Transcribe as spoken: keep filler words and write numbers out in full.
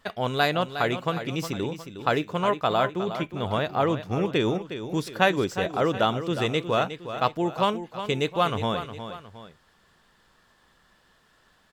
অনলাইনত শাড়ীখন কিনিছিলোঁ, শাড়ীখনৰ কালাৰটোও ঠিক নহয় আৰু ধুওঁতেও কোচ খাই গৈছে আৰু দামটো যেনেকুৱা কাপোৰখন সেনেকুৱা নহয়।